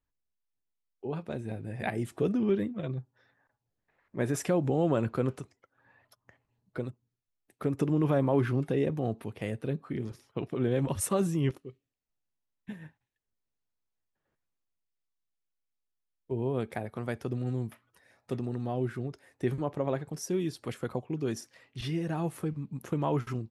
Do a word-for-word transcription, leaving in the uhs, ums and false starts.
Ô, rapaziada, aí ficou duro, hein, mano. Mas esse que é o bom, mano. Quando, tu- quando, quando todo mundo vai mal junto, aí é bom, pô, que aí é tranquilo. O problema é mal sozinho, pô. Pô, cara, quando vai todo mundo, todo mundo mal junto. Teve uma prova lá que aconteceu isso, pô, acho que foi cálculo dois. Geral foi, foi mal junto.